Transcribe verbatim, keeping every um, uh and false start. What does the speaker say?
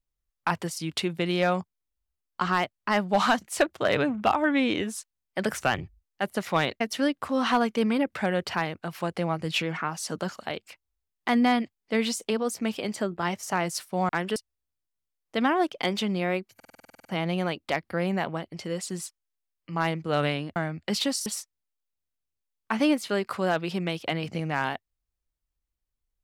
at this YouTube video. I I want to play with Barbies. It looks fun. That's the point. It's really cool how like they made a prototype of what they want the dream house to look like. And then they're just able to make it into life-size form. I'm just, the amount of like engineering, planning, and like decorating that went into this is mind-blowing. Um, it's just, I think it's really cool that we can make anything that